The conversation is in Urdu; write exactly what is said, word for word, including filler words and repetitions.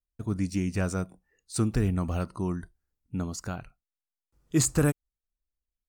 کو دیجیے اجازت. سنتے رہنا بھارت گولڈ. نمسکار. اس طرح